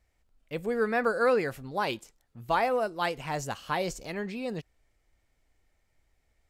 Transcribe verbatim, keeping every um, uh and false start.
If we remember earlier from light, violet light has the highest energy in the